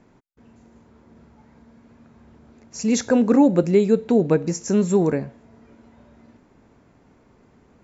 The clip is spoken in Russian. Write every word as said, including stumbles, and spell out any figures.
слишком грубо для youtube без цензуры